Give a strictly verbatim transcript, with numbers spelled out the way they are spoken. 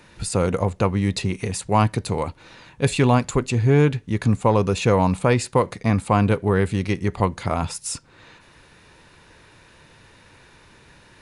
episode of W T S Waikato. If you liked what you heard, you can follow the show on Facebook and find it wherever you get your podcasts.